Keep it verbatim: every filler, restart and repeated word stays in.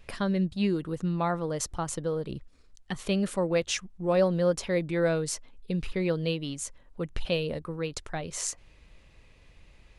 come imbued with marvelous possibility, a thing for which royal military bureaus, imperial navies, would pay a great price.